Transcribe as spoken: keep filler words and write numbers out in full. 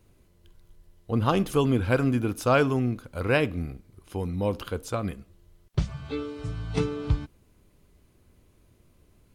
Und heint will mir hören die Erzählung Regen von Mordechai Zanin.